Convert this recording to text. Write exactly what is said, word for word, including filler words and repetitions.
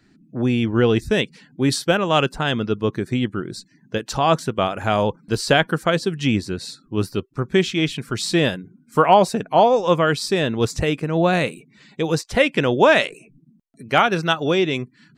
we really think. We spent a lot of time in the book of Hebrews that talks about how the sacrifice of Jesus was the propitiation for sin, for all sin. All of our sin was taken away. It was taken away. God is not waiting